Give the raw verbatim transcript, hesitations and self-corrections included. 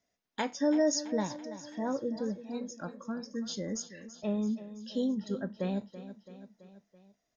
Attila's fleet fell into the hands of Constantius and came to a bad end.